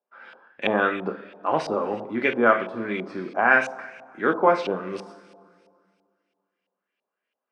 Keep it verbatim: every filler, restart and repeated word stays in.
And also, you get the opportunity to ask your questions